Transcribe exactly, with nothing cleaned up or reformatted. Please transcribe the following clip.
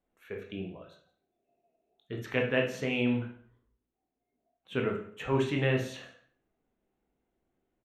fifteen was. It's got that same sort of toastiness,